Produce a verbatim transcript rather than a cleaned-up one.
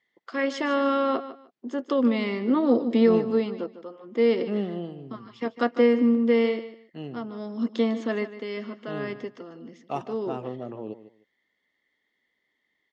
会社勤めの美容部うん。員だったので、うんうんうん。あの、百貨店で、うん。あの、派遣されてうん。働いてたんですけあ、などるほどなるほど。